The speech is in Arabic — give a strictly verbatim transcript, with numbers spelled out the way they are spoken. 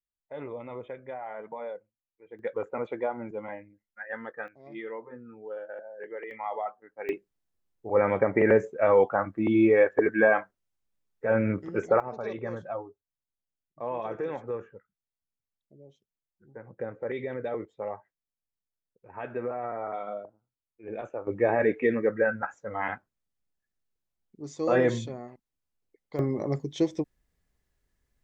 حلو. انا بشجع البايرن. بشجع بس انا بشجع من زمان، من ايام ما كان اه. في روبن وريبيري مع بعض في الفريق، ولما كان في ليس او كان في فيليب لام. كان أمم، الصراحه فريق جامد ألفين وتلتاشر. قوي. اه، ألفين وحداشر. خلاص. كان كان فريق جامد قوي بصراحه. لحد بقى للاسف جه هاري كين وجاب لنا النحس معاه. بس هو مش طيب. كان، انا كنت شفت